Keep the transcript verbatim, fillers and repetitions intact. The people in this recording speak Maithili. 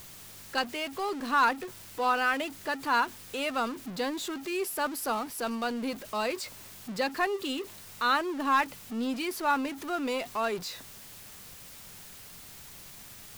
कतेको घाट पौराणिक कथा एवं जनश्रुति सबसँ सम्बन्धित अछि जखन कि आन घाट निजी स्वामित्वमे अछि।